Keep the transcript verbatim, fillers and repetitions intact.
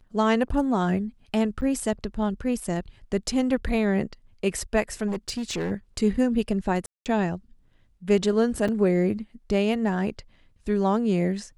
line upon line, and precept upon precept, the tender parent expects from the teacher to whom he confides the child. Vigilance unwearied, day and night, through long years,